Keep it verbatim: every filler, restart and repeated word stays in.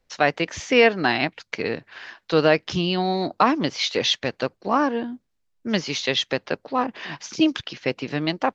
vai ter que ser, não é? Porque toda aqui um. Ai, mas isto é espetacular. Mas isto é espetacular. Sim, porque efetivamente há